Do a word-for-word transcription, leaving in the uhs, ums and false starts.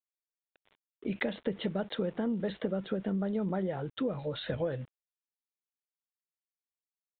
Ikastetxe batzuetan beste batzuetan baino maila altuago zegoen.